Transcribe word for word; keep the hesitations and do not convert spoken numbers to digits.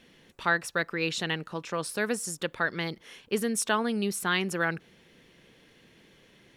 Parks, Recreation, and Cultural Services Department is installing new signs around